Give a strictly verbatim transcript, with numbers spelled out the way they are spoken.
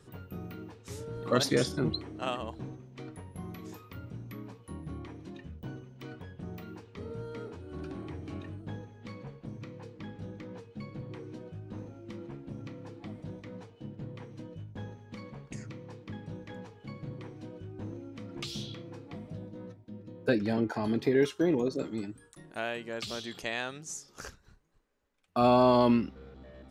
Rusty ass Sims. Oh. That young commentator screen? What does that mean? Uh, you guys want to do cams? um,